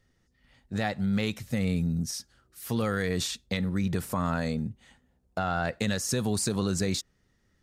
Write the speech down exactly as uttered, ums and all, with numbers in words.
that make things flourish and redefine uh, in a civil civilization